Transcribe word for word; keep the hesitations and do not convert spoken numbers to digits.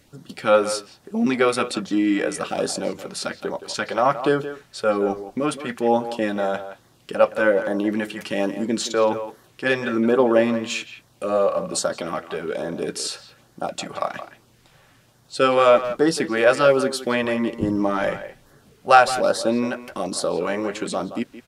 because it only goes up to G as the highest note for the second, second octave, so most people can uh, get up there, and even if you can't, you can still get into the middle range uh, of the second octave, and it's not too high. So uh, basically, as I was explaining in my last lesson on soloing, which was on B